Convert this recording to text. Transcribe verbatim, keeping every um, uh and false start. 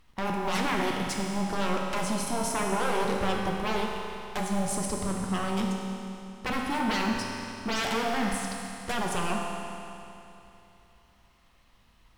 I would run on it until you go, as you still so worried about the break, as you insist upon calling it. But if you won't, why I rest, that is all.